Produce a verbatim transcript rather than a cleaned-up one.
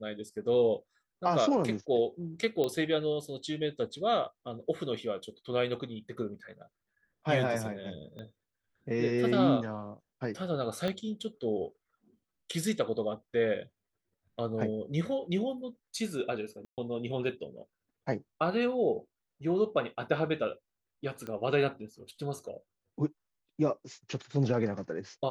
ないですけど、なんか結構、ね、結構セルビアのそのチームメイトたちはあのオフの日はちょっと隣の国に行ってくるみたいな言うんですよね。はいはいはいはい、えー、ただいいな、はい、ただなんか最近ちょっと気づいたことがあって、あの、はい、日本日本の地図あるじゃないですか、日本の日本列島の、はい、あれをヨーロッパに当てはめたやつが話題になってるんですよ。知ってますか？いや、ちょっと存じ上げなかったです。あ、